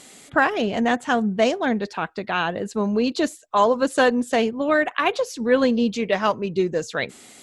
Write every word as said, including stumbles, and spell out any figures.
pray. And that's how they learn to talk to God, is when we just all of a sudden say, Lord, I just really need you to help me do this right now.